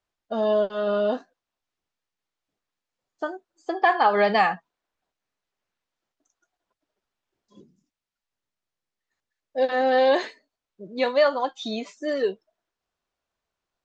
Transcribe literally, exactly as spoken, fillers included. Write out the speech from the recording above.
呃，圣圣诞老人啊，呃，有没有什么提示？